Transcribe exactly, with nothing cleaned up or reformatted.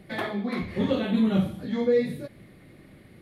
I am weak. You may say